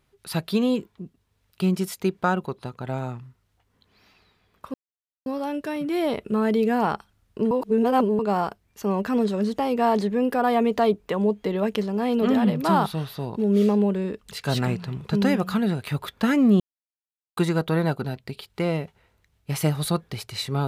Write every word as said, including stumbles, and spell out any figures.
先に現実っていっぱいあることだから、この段階で周りがもうまだもがその彼女自体が自分から辞めたいって思ってるわけじゃないのであれば、うん、そうそうそう、もう見守るしかないと思う。例えば彼女が極端に食事が取れなくなってきて痩せ細ってしてしまう